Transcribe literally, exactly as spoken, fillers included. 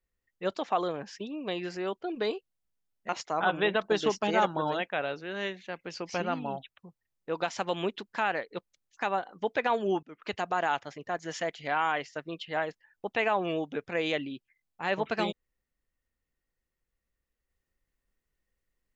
Eu tô falando assim, mas eu também gastava Às vezes a muito com pessoa perde a besteira por mão, aí. né, cara? Às vezes a pessoa perde a Sim, mão. tipo, eu gastava muito, cara, eu ficava, vou pegar um Uber, porque tá barato, assim, tá dezessete reais, tá vinte reais, vou pegar um Uber pra ir ali. Aí eu vou pegar um Confia